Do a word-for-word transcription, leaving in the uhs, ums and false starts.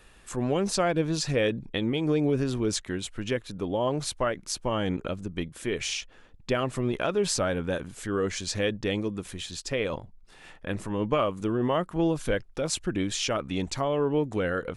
From one side of his head, and mingling with his whiskers, projected the long spiked spine of the big fish. Down from the other side of that ferocious head dangled the fish's tail. And from above, the remarkable effect thus produced shot the intolerable glare of